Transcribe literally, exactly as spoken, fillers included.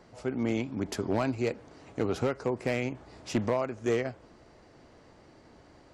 For me, we took one hit. It was her cocaine. She brought it there.